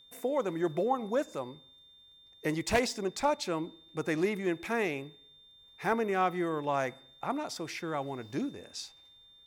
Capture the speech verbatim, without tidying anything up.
for them. You're born with them, and you taste them and touch them, but they leave you in pain. How many of you are like, I'm not so sure I want to do this?